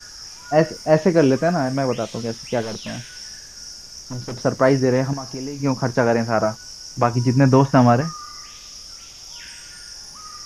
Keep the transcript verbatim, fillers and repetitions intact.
ऐसे ऐसे कर लेते हैं ना, मैं बताता हूँ कैसे क्या करते हैं। हम सब सरप्राइज दे रहे हैं, हम अकेले ही क्यों खर्चा करें सारा। बाकी जितने दोस्त हैं हमारे